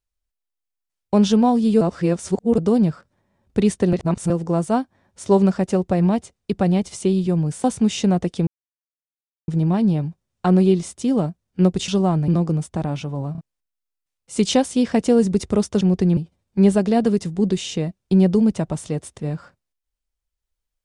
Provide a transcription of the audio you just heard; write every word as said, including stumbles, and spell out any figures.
Он сжимал ее ахия в своих ладонях, пристально нам смотрел в глаза, словно хотел поймать и понять все ее мысли. Смущена таким вниманием, оно ей льстило, но почему-то немного настораживало. Сейчас ей хотелось быть просто жмутанем, не заглядывать в будущее и не думать о последствиях.